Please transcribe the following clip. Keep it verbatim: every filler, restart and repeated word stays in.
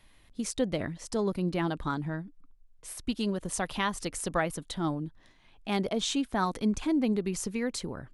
He stood there, still looking down upon her, speaking with a sarcastic, subrisive tone, and, as she felt, intending to be severe to her.